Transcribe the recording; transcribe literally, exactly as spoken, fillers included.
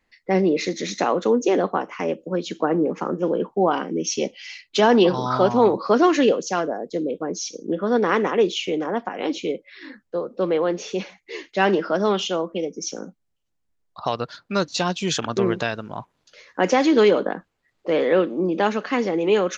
但是你是只是找个中介的话，他也不会去管你的房子维护啊那些，只要你合同、哦、合同是有效的就没关系，你合同拿到哪里去，拿到法院去都都没问题，只要你合同是 OK 的就行了。好的，那家具什么都是带的吗？嗯、啊，家具都有的。对，然后你到时候看一下，里面有